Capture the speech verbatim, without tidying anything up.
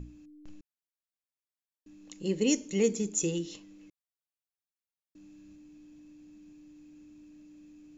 Иврит для детей.